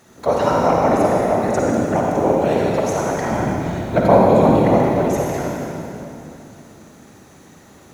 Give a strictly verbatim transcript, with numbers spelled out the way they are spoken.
ก็ทางบริษัทเราจะเป็นปรับตัวไปกับสถานการณ์และก็เพื่อความอยู่รอดของบริษัท